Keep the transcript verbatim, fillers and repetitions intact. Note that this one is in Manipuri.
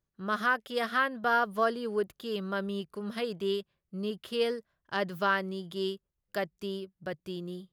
ꯃꯍꯥꯛꯀꯤ ꯑꯍꯥꯟꯕ ꯕꯣꯂꯤꯋꯨꯗꯀꯤ ꯃꯃꯤ ꯀꯨꯝꯍꯩꯗꯤ ꯅꯤꯈꯤꯜ ꯑꯗꯚꯥꯅꯤꯒꯤ ꯀꯠꯇꯤ ꯕꯠꯇꯤꯅꯤ꯫